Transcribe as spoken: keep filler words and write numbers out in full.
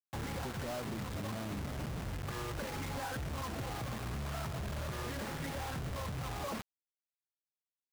People garbage, man.